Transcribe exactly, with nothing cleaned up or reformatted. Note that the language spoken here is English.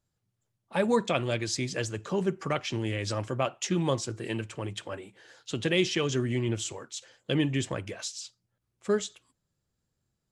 I worked on Legacies as the COVID production liaison for about two months at the end of twenty twenty. So today's show is a reunion of sorts. Let me introduce my guests. First,